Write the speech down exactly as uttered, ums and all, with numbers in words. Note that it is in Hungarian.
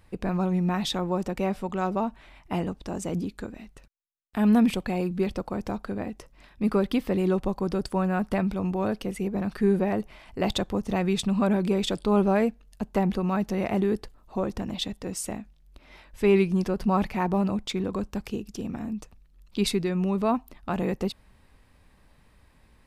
éppen valami mással voltak elfoglalva, ellopta az egyik követ. Ám nem sokáig birtokolta a követ. Mikor kifelé lopakodott volna a templomból, kezében a kővel, lecsapott rá Visnu haragja és a tolvaj, a templom ajtaja előtt holtan esett össze. Félig nyitott markában ott csillogott a kék gyémánt. Kis idő múlva arra jött egy